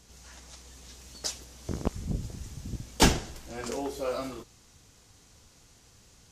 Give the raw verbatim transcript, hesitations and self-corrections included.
And also under the